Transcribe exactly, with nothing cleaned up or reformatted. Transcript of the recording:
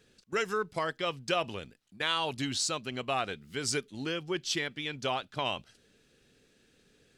River Park of Dublin. Now do something about it. Visit live with champion dot com.